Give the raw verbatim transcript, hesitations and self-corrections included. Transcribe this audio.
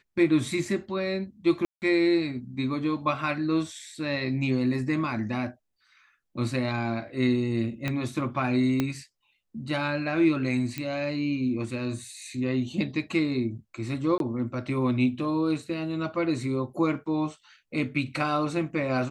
pero sí se pueden, yo creo que, digo yo, bajar los eh, niveles de maldad. O sea, eh, en nuestro país ya la violencia y, o sea, si hay gente que, qué sé yo, en Patio Bonito este año han aparecido cuerpos eh, picados en pedazos